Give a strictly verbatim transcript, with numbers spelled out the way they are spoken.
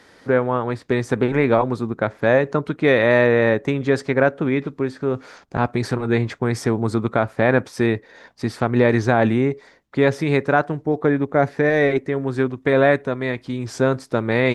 É uma, uma experiência bem legal o Museu do Café, tanto que é, tem dias que é gratuito, por isso que eu tava pensando da gente conhecer o Museu do Café, né, pra você, pra você se familiarizar ali, porque assim, retrata um pouco ali do café, e tem o Museu do Pelé também aqui em Santos também,